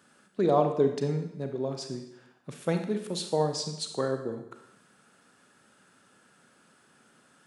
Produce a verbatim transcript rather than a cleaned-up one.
out of their dim nebulosity, a faintly phosphorescent square broke.